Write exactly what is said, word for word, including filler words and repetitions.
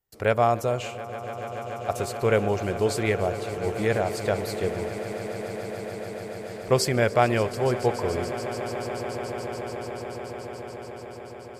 sprevádzaš a cez ktoré môžeme dozrievať vo viere a vzťahu s Tebou. Prosíme, Pane, o Tvoj pokoj.